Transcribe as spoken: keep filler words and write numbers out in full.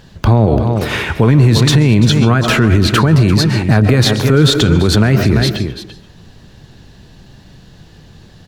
Poll. Well, in his teens, right through his twenties, our guest Thurston was an atheist.